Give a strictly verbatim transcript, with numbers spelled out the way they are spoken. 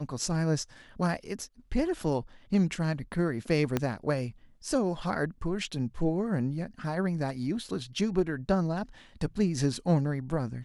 Uncle Silas. Why, it's pitiful, him trying to curry favor that way. So hard-pushed and poor, and yet hiring that useless Jupiter Dunlap to please his ornery brother.